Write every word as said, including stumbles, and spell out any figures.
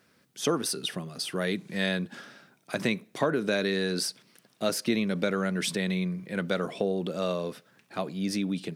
services from us, right? And I think part of that is us getting a better understanding and a better hold of how easy we can